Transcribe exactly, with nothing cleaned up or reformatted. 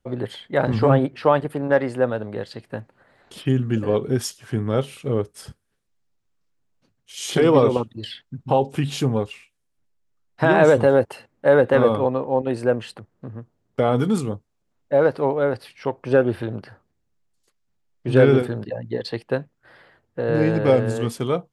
Olabilir. Hı Yani şu hı. an şu anki filmleri izlemedim gerçekten. Kill Bill Evet, var. Eski filmler. Evet. Şey Kill Bill var. olabilir. Pulp Fiction var. Biliyor Ha, evet musun? evet. Evet evet, Ha. onu onu izlemiştim. Hı hı. Beğendiniz mi? Evet, o evet, çok güzel bir filmdi. Güzel bir Nerede? filmdi yani gerçekten. Neyini beğendiniz Ee, mesela?